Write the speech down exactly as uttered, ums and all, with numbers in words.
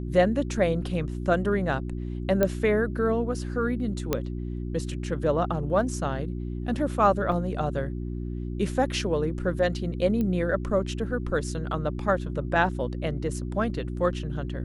Then the train came thundering up, and the fair girl was hurried into it, Mister Travilla on one side and her father on the other, effectually preventing any near approach to her person on the part of the baffled and disappointed fortune-hunter.